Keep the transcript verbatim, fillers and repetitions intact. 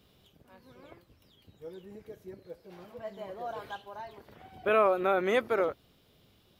Yo les dije que siempre este mano. Vendedor anda por ahí. Pero, no, mire, pero